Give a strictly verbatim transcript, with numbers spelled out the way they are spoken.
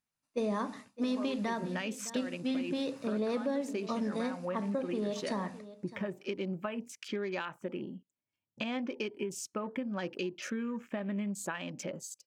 There may be It's a doubt. nice It starting will place be for a labeled on conversation around the women's appropriate leadership chart. because it invites curiosity and it is spoken like a true feminine scientist.